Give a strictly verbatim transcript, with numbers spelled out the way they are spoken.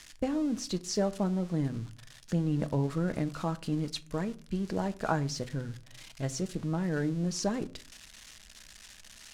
balanced itself on the limb, leaning over and cocking its bright bead-like eyes at her, as if admiring the sight.